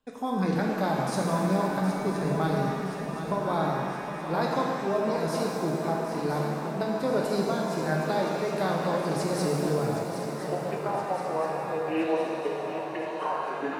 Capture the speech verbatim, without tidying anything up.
ข้องให้ทั้งการสนองแนวการศึกษาใหม่เพราะว่าหลายครอบครัวมีอาชีพปลูกผักสวนดังเจ้าหน้าที่บ้านศรีนันใต้ได้กล่าวต่อเอเชียเสรีว่า